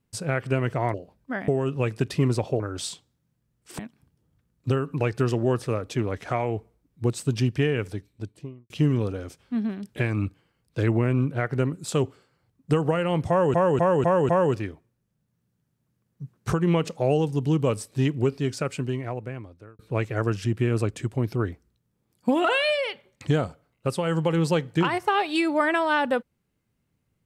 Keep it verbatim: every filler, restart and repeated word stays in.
academic honor, right. or like the team as a whole. Right. There, like, there's awards for that too. Like, how, what's the G P A of the, the team cumulative, mm-hmm. and they win academic. So they're right on par with par with par with par with, par with you. Pretty much all of the Blue Bloods, the, with the exception being Alabama, their like average G P A was like two point three. What? Yeah, that's why everybody was like, dude. I thought you weren't allowed to